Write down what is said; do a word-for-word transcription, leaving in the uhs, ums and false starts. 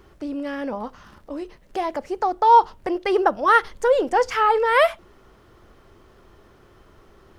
ทีมงานเหรอโอ้ยแกกับพี่โตโต้เป็นทีมแบบว่าเจ้าหญิงเจ้าชายไหม